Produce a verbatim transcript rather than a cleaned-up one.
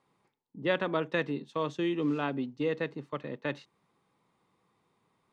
jetaɓal tati so suyi ɗum laabi jeetati fota e tati.